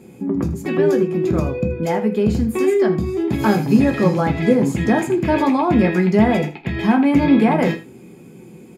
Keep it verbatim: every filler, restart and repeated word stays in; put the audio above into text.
Stability control, navigation system. A vehicle like this doesn't come along every day. Come in and get it.